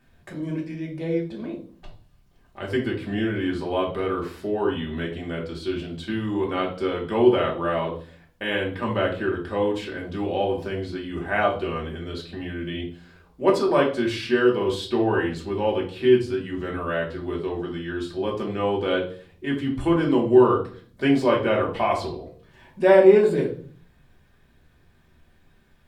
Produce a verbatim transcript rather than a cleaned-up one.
community that gave to me. I think the community is a lot better for you making that decision to not uh, go that route and come back here to coach and do all the things that you have done in this community. What's it like to share those stories with all the kids that you've interacted with over the years to let them know that if you put in the work, things like that are possible? That is it.